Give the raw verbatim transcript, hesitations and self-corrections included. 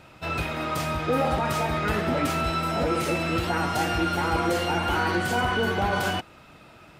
Lepaskan aku, oh sesat kita bukan satu kawan.